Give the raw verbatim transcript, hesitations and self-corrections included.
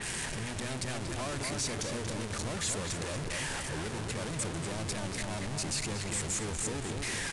New Downtown Park is set to open in Clarksville today. A ribbon cutting for the Downtown Commons is scheduled for four thirty.